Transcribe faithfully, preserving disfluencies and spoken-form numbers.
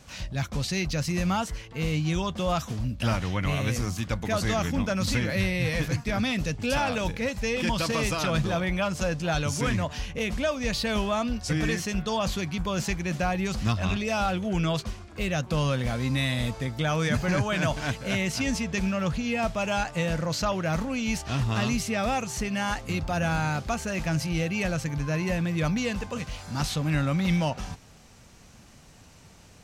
las cosechas y demás, eh, llegó toda junta. Claro, bueno, eh, a veces así tampoco claro, sirve. Toda junta no, no sirve. Sí. Eh, efectivamente, Tlaloc, ¿qué te ¿Qué hemos hecho? Es la venganza de Tlaloc. Sí. Bueno, eh, Claudia Sheinbaum sí. presentó a su equipo de secretarios, Ajá. en realidad algunos. Era todo el gabinete, Claudia. Pero bueno, eh, Ciencia y Tecnología para eh, Rosaura Ruiz, Ajá. Alicia Bárcena eh, para pasa de Cancillería a la Secretaría de Medio Ambiente, porque más o menos lo mismo.